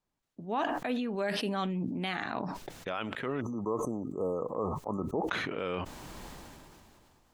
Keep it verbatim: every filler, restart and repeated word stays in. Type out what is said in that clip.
What are you working on now? Yeah, I'm currently working uh, on a book. Uh,